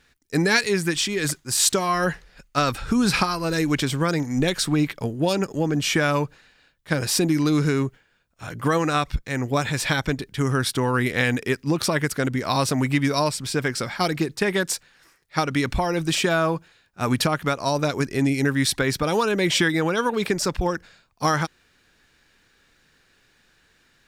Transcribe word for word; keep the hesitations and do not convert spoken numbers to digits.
And that is that she is the star of Whose Holiday, which is running next week, a one-woman show, kind of Cindy Lou Who, uh, grown up and what has happened to her story. And it looks like it's going to be awesome. We give you all specifics of how to get tickets, how to be a part of the show. Uh, we talk about all that within the interview space. But I want to make sure, you know, whenever we can support our